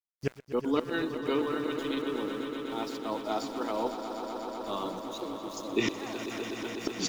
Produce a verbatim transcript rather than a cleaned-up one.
Go learn, go learn what you need to learn. Ask help, ask for help. Um,